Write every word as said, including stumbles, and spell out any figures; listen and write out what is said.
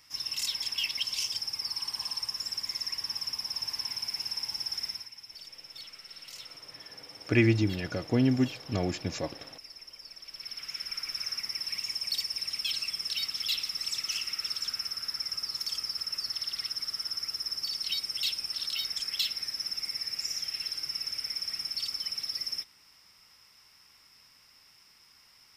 Приведи мне какой-нибудь научный факт.